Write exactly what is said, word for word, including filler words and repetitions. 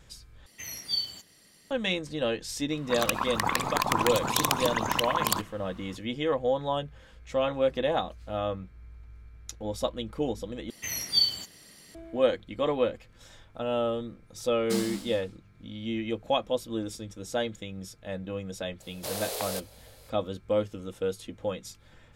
It means, you know, sitting down, again, getting back to work, sitting down and trying different ideas. If you hear a horn line, try and work it out. Um, or something cool, something that you work. You got to work. Um, so, yeah, you, you're quite possibly listening to the same things and doing the same things, and that kind of covers both of the first two points.